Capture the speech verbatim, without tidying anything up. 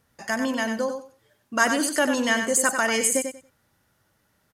caminando, varios caminantes aparecen